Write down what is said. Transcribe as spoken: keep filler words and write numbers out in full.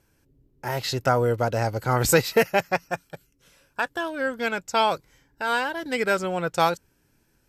I actually thought we were about to have a conversation. I thought we were going to talk. Uh, that nigga doesn't want to talk.